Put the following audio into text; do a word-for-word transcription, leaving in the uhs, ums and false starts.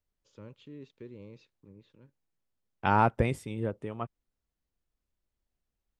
Bastante experiência com isso, né? Ah, tem sim, já tem uma.